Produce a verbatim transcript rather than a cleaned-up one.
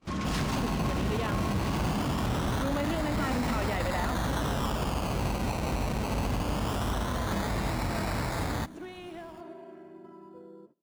หรือยังรู้ไหมเรื่องนั้นกลายเป็นข่าวใหญ่ไปแล้ว